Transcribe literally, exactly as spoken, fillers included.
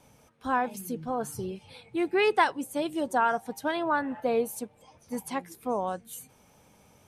Privacy policy: You agreed that we save your data for twenty-one days to detect frauds.